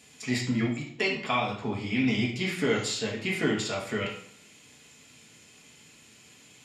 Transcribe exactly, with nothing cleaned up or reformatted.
Enhedslisten jo i den grad på hælene, ikke? De følte sig, de følte sig ført